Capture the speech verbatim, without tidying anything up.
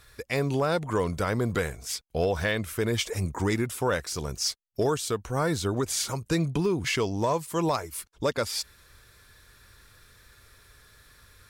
and lab-grown diamond bands, all hand-finished and graded for excellence. Or surprise her with something blue she'll love for life, like a...